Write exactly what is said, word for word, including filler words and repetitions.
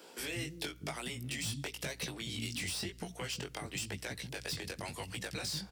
Je vais te parler du spectacle, oui, et tu sais pourquoi je te parle du spectacle? Bah parce que t'as pas encore pris ta place.